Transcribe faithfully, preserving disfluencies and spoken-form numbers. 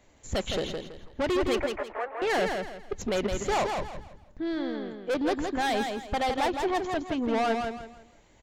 section. What do you think? Here, it's made of silk. Hmm, it looks nice, but I'd like to have something warm